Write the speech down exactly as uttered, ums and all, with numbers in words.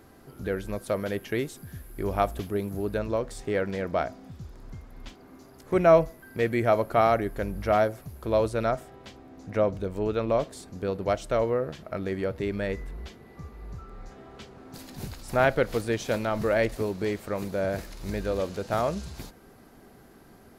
there's not so many trees, you have to bring wooden logs here nearby. Who knows? Maybe you have a car, you can drive close enough, drop the wooden logs, build watchtower, and leave your teammate. Sniper position number eight will be from the middle of the town.